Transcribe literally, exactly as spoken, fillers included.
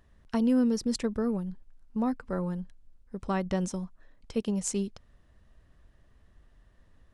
"I knew him as Mister Berwin, Mark Berwin," replied Denzil, taking a seat.